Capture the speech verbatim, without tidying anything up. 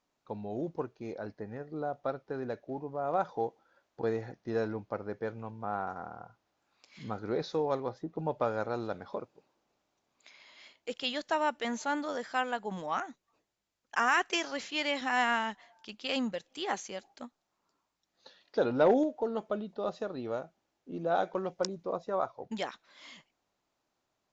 como U porque al tener la parte de la curva abajo, puedes tirarle un par de pernos más, más gruesos o algo así como para agarrarla mejor, po. Es que yo estaba pensando dejarla como A. A A te refieres a que queda invertida, ¿cierto? Claro, la U con los palitos hacia arriba y la A con los palitos hacia abajo. Ya.